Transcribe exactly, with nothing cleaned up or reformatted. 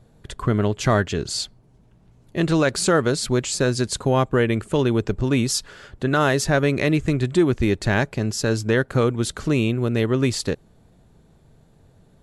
criminal charges. Intellect Service, which says it's cooperating fully with the police, denies having anything to do with the attack and says their code was clean when they released it.